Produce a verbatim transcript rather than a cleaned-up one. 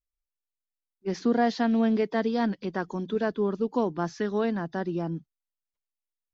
Gezurra esan nuen Getarian eta konturatu orduko bazegoen atarian.